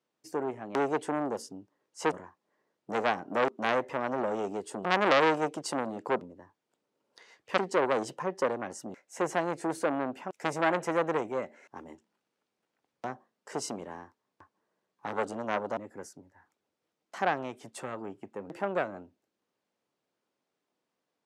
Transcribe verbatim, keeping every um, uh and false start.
그리스도를 향해 너희에게 주는 것은 세상이라. 내가 너, 나의 평안을 너희에게 준 평안을 너희에게 끼치노니 곧입니다. 일 절과 이십팔 절의 말씀입니다. 세상이 줄 수 없는 평 근심하는 제자들에게 아멘. 크심이라. 아버지는 나보다 그렇습니다. 사랑에 기초하고 있기 때문에 평강은